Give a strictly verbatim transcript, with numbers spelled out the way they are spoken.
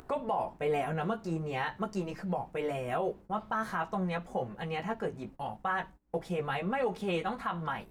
ก็บอกไปแล้วนะเมื่อกี้เนี้ยเมื่อกี้นี้คือบอกไปแล้วว่าป้าครับตรงเนี้ยผมอันเนี้ยถ้าเกิดหยิบออกป้าโอเคไหมไม่โอเคต้องทำใหม่